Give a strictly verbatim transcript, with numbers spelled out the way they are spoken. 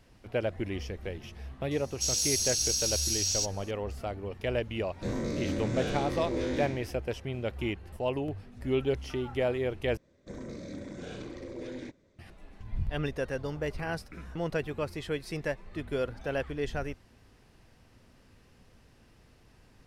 településekre is. Nagyiratosnak két testvértelepülése van Magyarországról, Kelebia és Dombegyháza. Természetes mind a két falu küldöttséggel érkezik. Említette Dombegyházt, mondhatjuk azt is, hogy szinte tükör település. Hát itt